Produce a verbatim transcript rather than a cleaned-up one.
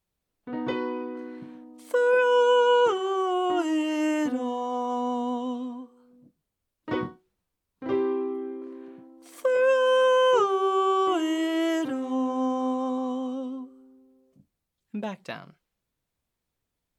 Through it all, through it all, and back down.